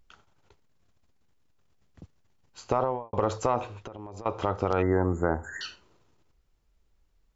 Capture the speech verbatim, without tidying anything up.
Старого образца тормоза трактора ю эм зэ.